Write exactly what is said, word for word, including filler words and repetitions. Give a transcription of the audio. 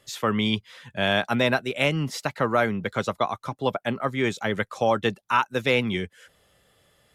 for me. Uh, and then at the end, stick around because I've got a couple of interviews I recorded at the venue